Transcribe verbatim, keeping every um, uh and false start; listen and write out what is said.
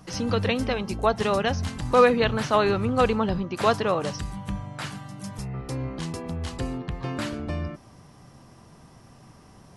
cinco treinta, veinticuatro horas. Jueves, viernes, sábado y domingo abrimos las veinticuatro horas.